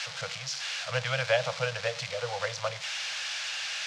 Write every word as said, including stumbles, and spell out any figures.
for cookies. I'm going to do an event. I'll put an event together. We'll raise money.